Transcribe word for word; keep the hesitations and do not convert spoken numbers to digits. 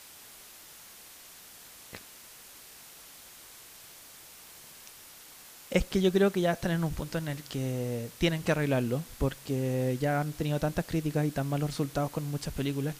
Es que yo creo que ya están en un punto en el que tienen que arreglarlo, porque ya han tenido tantas críticas y tan malos resultados con muchas películas